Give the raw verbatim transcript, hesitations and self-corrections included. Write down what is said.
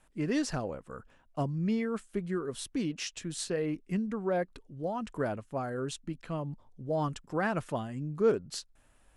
It is, however, a mere figure of speech to say indirect want gratifiers become want-gratifying goods.